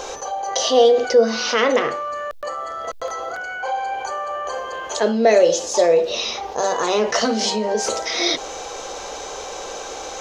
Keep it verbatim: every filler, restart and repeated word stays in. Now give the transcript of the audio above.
came to Hannah. I'm Mary, sorry, uh, I am confused.